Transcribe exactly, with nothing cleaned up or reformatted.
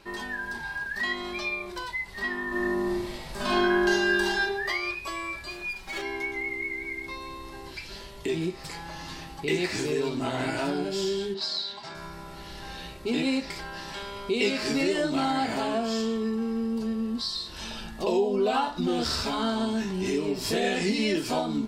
Ik, ik wil naar huis. Ik, ik wil naar huis. Oh, laat me gaan, heel ver hier vandaan.